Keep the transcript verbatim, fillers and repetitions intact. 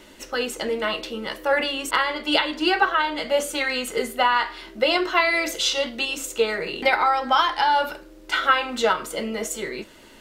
place in the nineteen thirties, and the idea behind this series is that vampires should be scary. There are a lot of time jumps in this series.